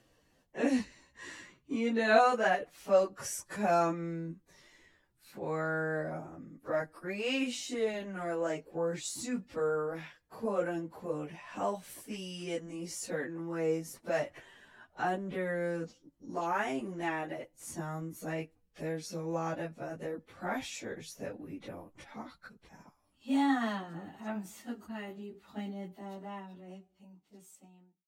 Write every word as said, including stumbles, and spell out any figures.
You know that folks come for um, recreation, or like we're super quote unquote healthy in these certain ways, but underlying that, it sounds like there's a lot of other pressures that we don't talk about. Yeah, I'm so glad you pointed that out. I think the same.